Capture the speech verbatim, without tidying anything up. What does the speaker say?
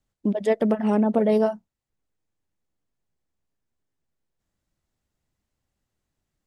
Budget बढ़ाना पड़ेगा।